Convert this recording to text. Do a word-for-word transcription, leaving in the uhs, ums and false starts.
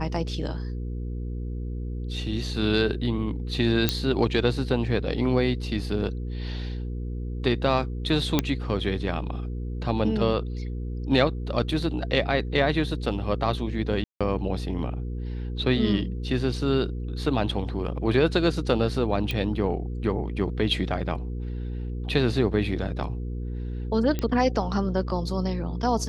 来代替了？其实因其实是我觉得是正确的，因为其实 data 就是数据科学家嘛，他们的、嗯、你要呃就是 A I A I 就是整合大数据的一个模型嘛，所以其实是、嗯、是蛮冲突的。我觉得这个是真的是完全有有有被取代到，确实是有被取代到。我是不太懂他们的工作内容，但我知